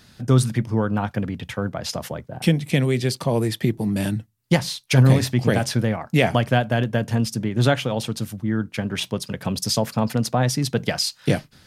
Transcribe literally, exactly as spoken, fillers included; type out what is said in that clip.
Those are the people who are not going to be deterred by stuff like that. Can can we just call these people men? Yes, generally okay, speaking, great. That's who they are. Yeah. Like that, that, that tends to be, there's actually all sorts of weird gender splits when it comes to self-confidence biases, but yes. Yeah.